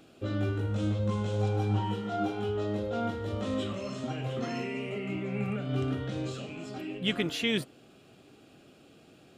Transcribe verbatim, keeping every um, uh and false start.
You can choose